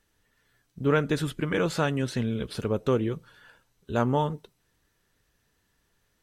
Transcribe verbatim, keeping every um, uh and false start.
Durante sus primeros años en el observatorio, Lamont